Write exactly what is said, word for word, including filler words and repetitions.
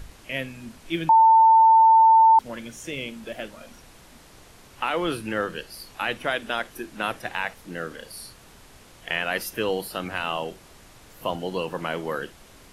and even this morning and seeing the headlines. I was nervous. I tried not to not to act nervous, and I still somehow fumbled over my word.